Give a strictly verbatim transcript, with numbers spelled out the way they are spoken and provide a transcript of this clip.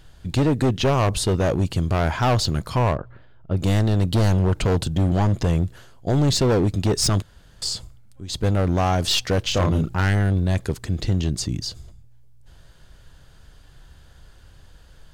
Get a good job so that we can buy a house and a car. Again and again, we're told to do one thing, only so that we can get something else. We spend our lives stretched on an iron neck of contingencies.